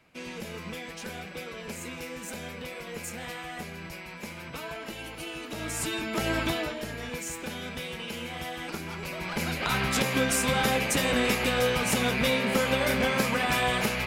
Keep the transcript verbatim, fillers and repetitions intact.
Metropolis is under attack by the evil supervillain is the maniac. Octopus-like tentacles are made for their wrath.